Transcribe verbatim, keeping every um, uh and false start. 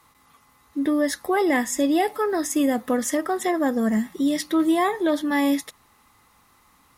Du escuela sería conocida por ser conservadora y estudiar los maestros.